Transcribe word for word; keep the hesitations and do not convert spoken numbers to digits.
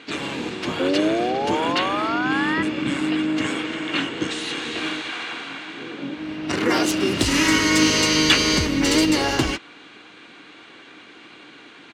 Разбуди меня.